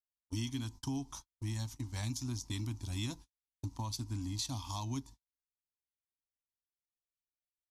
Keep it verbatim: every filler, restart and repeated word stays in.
we're going to talk. We have Evangelist Denver Dreyer and Pastor Delisha Howard.